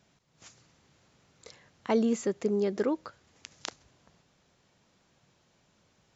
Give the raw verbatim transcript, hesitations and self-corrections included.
алиса ты мне друг